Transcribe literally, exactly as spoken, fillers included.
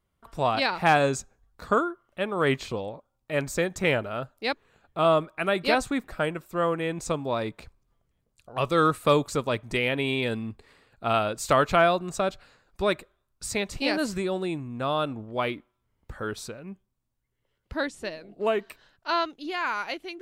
plot yeah. has Kurt and Rachel and Santana. Yep. Um, and I yep. guess we've kind of thrown in some like other folks of like Danny and uh, Starchild and such. But like Santana's yes. the only non-white person. Person. Like. Um. Yeah, I think